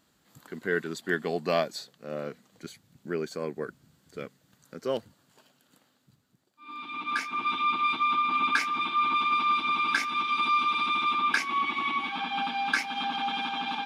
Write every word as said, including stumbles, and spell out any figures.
compared to the Speer Gold Dots. Uh, just really solid work. So that's all.